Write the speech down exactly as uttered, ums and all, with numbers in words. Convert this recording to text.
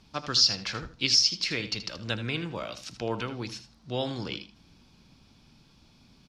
Upper Center is situated on the Minworth border with Walmley.